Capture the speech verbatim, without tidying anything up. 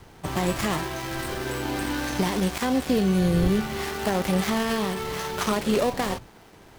ไปค่ะและในค่ำคืนนี้เราทั้งห้าขอถือโอกาส